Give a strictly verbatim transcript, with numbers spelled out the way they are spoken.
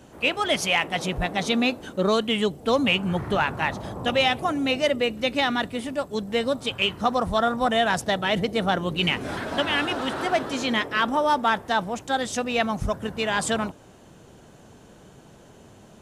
কে বলেছে আকাশে ফ্যাকাশে মেঘ, রোদযুক্ত মেঘ মুক্ত আকাশ। তবে এখন মেঘের বেগ দেখে আমার কিছুটা উদ্বেগ হচ্ছে, এই খবর পড়ার পরে রাস্তায় বাইর হইতে পারবো কিনা। তবে আমি বুঝতে পারতেছি না আবহাওয়া বার্তা, পোস্টারের ছবি এবং প্রকৃতির আচরণ